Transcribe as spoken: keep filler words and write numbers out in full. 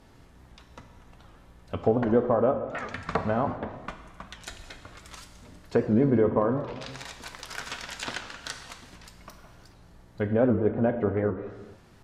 Now pull the video card up. Now, take the new video card. Make note of the connector here.